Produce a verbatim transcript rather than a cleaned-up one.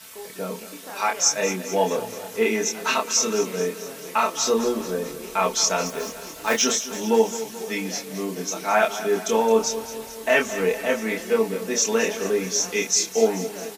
Go. Packs a wallop. It is absolutely, absolutely outstanding. I just love these movies. Like I absolutely adored every every film of this latest release. It's un